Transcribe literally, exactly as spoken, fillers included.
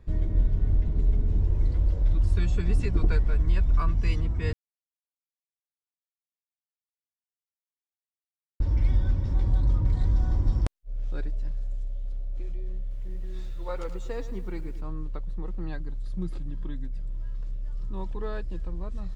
Тут все еще висит вот это, нет антенне пять. Смотрите. Говорю, обещаешь не прыгать? Он такой смотрит на меня, говорит, в смысле не прыгать? Ну аккуратнее там, ладно?